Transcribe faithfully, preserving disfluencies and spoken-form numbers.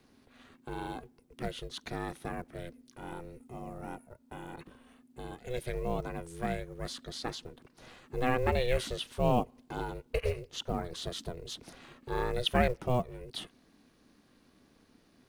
uh, patient's care therapy, um, or uh, uh, uh, anything more than a vague risk assessment. And there are many uses for um, scoring systems, and it's very important